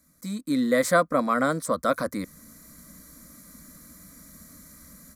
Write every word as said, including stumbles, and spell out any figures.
ती इल्ल्याशा प्रमाणांत स्वता खातीर.